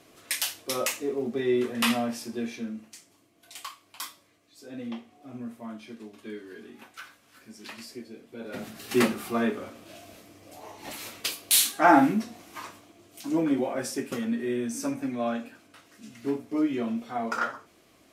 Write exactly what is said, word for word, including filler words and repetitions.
but it will be a nice addition. Just any unrefined sugar will do really, because it just gives it a better, deeper flavour. And normally what I stick in is something like bouillon powder.